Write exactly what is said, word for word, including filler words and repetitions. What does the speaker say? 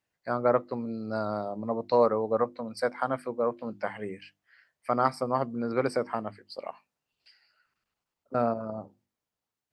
يعني جرّبته من من أبو طارق، وجرّبته من سيد حنفي، وجرّبته من التحرير، فأنا أحسن واحد بالنسبة لي سيد حنفي بصراحة. آآ